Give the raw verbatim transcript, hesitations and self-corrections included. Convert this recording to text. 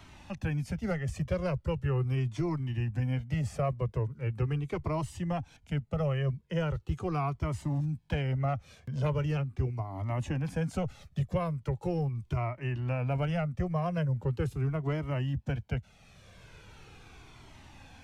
Altra iniziativa che si terrà proprio nei giorni di venerdì, sabato e domenica prossima, che però è, è articolata su un tema, la variante umana, cioè nel senso di quanto conta il, la variante umana in un contesto di una guerra ipertecnologica.